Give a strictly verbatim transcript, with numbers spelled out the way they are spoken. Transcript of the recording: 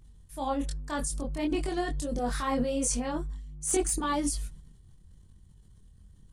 fault cuts perpendicular to the highways here, six miles